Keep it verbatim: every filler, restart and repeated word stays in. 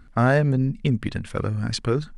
I am an impudent fellow, I suppose.